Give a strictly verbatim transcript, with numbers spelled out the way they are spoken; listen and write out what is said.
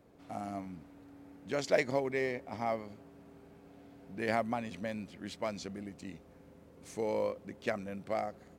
Um, just like how they have they have management responsibility for the Camden Park